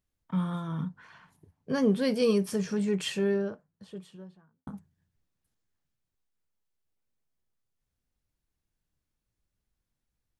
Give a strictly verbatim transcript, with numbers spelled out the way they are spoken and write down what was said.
啊，那你最近一次出去吃是吃的啥呢？